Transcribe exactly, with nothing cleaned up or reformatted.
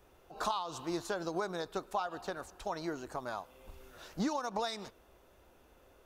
Cosby instead of the women that took five or ten or twenty years to come out. You want to blame